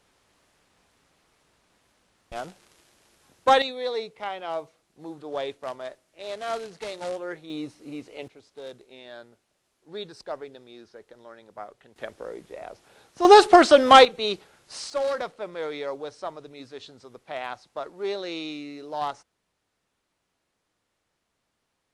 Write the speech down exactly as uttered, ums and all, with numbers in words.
But he really kind of moved away from it. And now that he's getting older, he's he's interested in rediscovering the music and learning about contemporary jazz. So this person might be sort of familiar with some of the musicians of the past, but really lost